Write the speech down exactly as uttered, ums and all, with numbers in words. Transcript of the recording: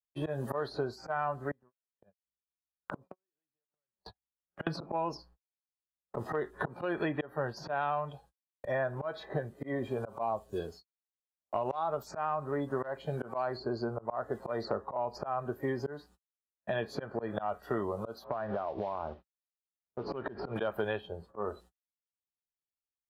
versus sound redirection. Completely different principles, completely different sound, and much confusion about this. A lot of sound redirection devices in the marketplace are called sound diffusers, and it's simply not true, and let's find out why. Let's look at some definitions first.